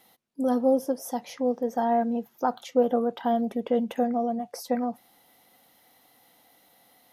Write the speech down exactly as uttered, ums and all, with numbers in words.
Levels of sexual desire may fluctuate over time due to internal and external factors.